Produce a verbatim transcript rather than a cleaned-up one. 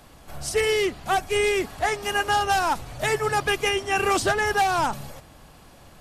Sí, aquí, en Granada, en una pequeña Rosaleda.